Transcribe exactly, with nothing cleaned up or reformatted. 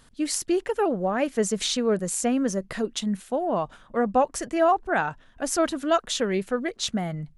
You speak of a wife as if she were the same as a coach and four, or a box at the opera, a sort of luxury for rich men.